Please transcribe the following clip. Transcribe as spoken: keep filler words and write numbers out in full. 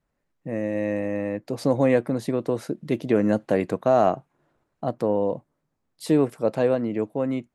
えーと、その翻訳の仕事をすできるようになったりとか、あと、中国とか台湾に旅行に行っ